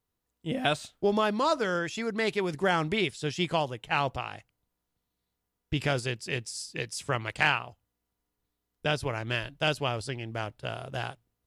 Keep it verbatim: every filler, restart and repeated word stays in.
Yes. Well, my mother, she would make it with ground beef, so she called it cow pie because it's it's it's from a cow. That's what I meant. That's why I was thinking about uh, that.